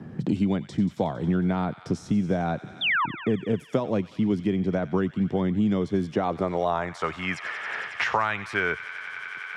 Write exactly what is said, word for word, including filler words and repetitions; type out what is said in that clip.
he went too far, and you're not to see that. It, it felt like he was getting to that breaking point. He knows his job's on the line, so he's trying to